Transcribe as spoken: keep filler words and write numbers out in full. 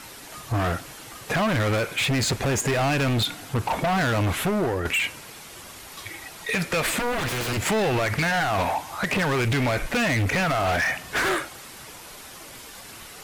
are telling her that she needs to place the items required on the forge. If the forge isn't full like now, I can't really do my thing, can I?